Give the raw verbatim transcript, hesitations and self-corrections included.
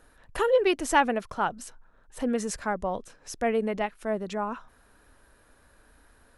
"Come and beat the seven of clubs," said Missus Carr-Boldt, spreading the deck for the draw.